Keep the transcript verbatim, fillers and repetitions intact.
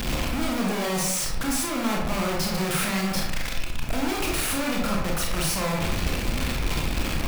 Nevertheless, consider my poverty, dear friend, and make it forty kopecks per soul.